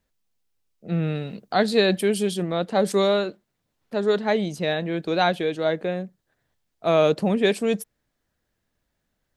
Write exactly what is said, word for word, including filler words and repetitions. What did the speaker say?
嗯，而且就是什么，他说，他说他以前就是读大学的时候还跟呃同学出去。